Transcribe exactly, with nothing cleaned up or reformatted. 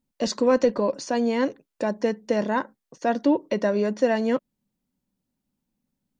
Eskubateko zainean kateterra sartu eta bihotzeraino eraman.